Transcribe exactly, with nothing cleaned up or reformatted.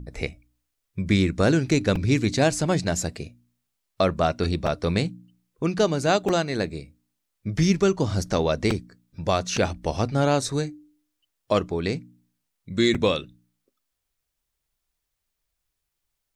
थे। बीरबल उनके गंभीर विचार समझ ना सके और बातों ही बातों में उनका मजाक उड़ाने लगे। बीरबल को हंसता हुआ देख बादशाह बहुत नाराज हुए और बोले, बीरबल,